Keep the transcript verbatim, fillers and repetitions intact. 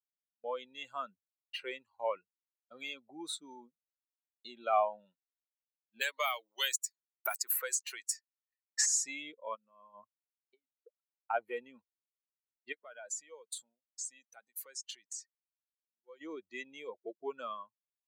Moynihan Train Hall ní gúúsù ìlà-oòrùn lẹ́bàá West thirty-first Street sí ọ̀nà Avenue. Yípadà sí ọ̀tún sí thirty-first Street. Ìwọ yóò dé ní òpópónà